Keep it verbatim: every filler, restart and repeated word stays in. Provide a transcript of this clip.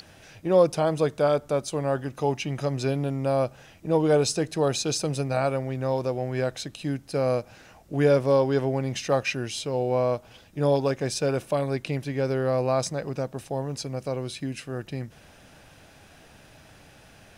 you know, at times like that, that's when our good coaching comes in, and uh, you know, we got to stick to our systems and that, and we know that when we execute, uh, we have uh, we have a winning structure. So uh, you know, like I said, it finally came together uh, last night with that performance, and I thought it was huge for our team.